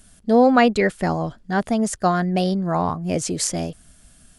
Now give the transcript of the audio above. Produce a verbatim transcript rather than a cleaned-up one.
No, my dear fellow, nothing's gone main wrong, as you say.